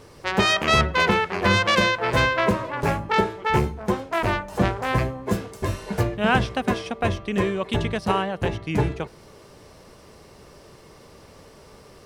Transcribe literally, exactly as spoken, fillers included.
Este fess a pesti nő, a kicsike száját festi ő csak.